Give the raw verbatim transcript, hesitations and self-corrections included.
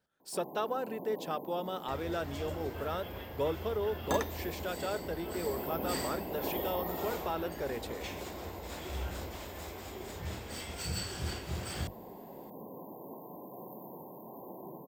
સત્તાવાર રીતે છાપવામાં આવેલા નિયમો ઉપરાંત, ગોલ્ફરો ગોલ્ફ શિષ્ટાચાર તરીકે ઓળખાતા માર્ગદર્શિકાઓનું પણ પાલન કરે છે.